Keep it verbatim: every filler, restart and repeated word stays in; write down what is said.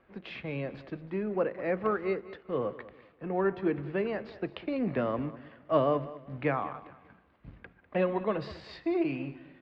the chance to do whatever it took in order to advance the kingdom of God. And we're going to see